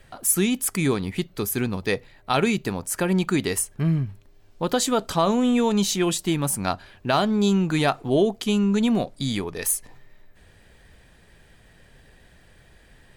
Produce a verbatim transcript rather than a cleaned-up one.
吸い付くようにフィットするので歩いても疲れにくいです、うん、私はタウン用に使用していますがランニングやウォーキングにもいいようです。